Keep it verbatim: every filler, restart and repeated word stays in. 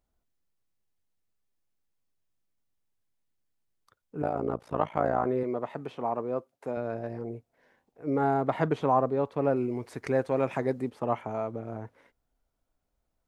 لا انا بصراحة يعني ما بحبش العربيات، آه، يعني ما بحبش العربيات ولا الموتوسيكلات ولا الحاجات دي بصراحة.